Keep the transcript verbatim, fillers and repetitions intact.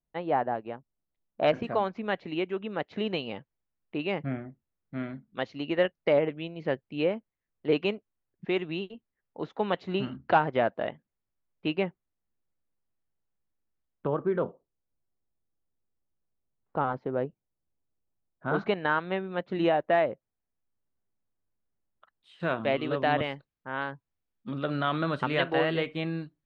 ना, याद आ गया। ऐसी अच्छा। कौन सी मछली है जो कि मछली नहीं है, ठीक है, हम्म। हम्म। मछली की तरह तैर भी नहीं सकती है, लेकिन फिर भी उसको मछली हम्म। कहा जाता है, ठीक है। टोरपीडो। कहाँ से भाई? हाँ। उसके नाम में भी मछली आता है, अच्छा, पहली मतलब बता रहे मछ हैं। हाँ, मतलब नाम में मछली हमने आता है बोल दिया। लेकिन